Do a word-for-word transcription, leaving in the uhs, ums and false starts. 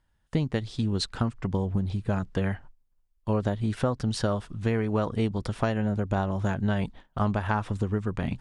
think that he was comfortable when he got there, or that he felt himself very well able to fight another battle that night on behalf of the riverbank.